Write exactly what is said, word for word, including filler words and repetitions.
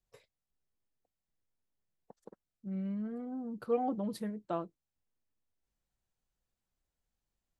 음, 그런 거 너무 재밌다.